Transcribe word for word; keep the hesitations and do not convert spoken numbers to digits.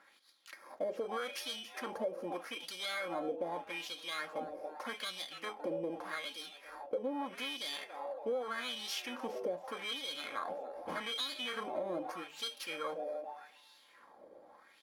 Och reactions can come from repeat dwelling on the bad things of life and take on that victim mentality. But when we do that, we're allowing these stupid stuff to rule in our life, and we aren't moving on to victory or